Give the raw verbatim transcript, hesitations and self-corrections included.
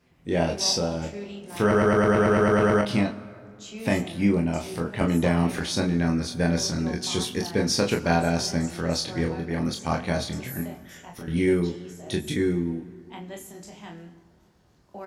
Yeah, it's uh, for I can't thank you enough for coming down, for sending down this venison. It's just it's been such a badass thing for us to be able to be on this podcasting journey, for you to do